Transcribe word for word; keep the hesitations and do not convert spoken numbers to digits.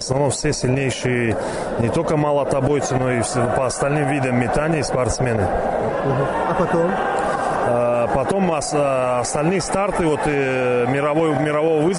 В основном все сильнейшие, не только молотобойцы, но и по остальным видам метания спортсмены. А потом? Потом остальные старты вот, мировой, мирового вызова